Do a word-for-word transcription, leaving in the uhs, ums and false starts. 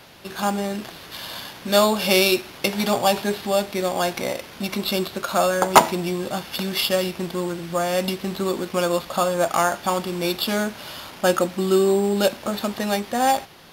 comments. No hate. If you don't like this look, you don't like it. You can change the color. You can do a fuchsia. You can do it with red. You can do it with one of those colors that aren't found in nature, like a blue lip or something like that.